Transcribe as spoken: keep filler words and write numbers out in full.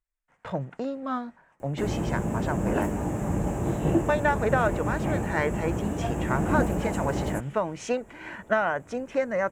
统一吗？我们休息一下，马上回来。欢迎大家回到九八新闻台财经起床号节目现场，我是陈凤馨。那今天呢要